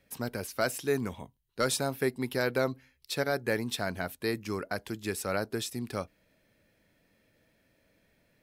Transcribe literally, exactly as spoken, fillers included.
قسمت از فصل نهم. داشتم فکر می‌کردم چقدر در این چند هفته جرأت و جسارت داشتیم تا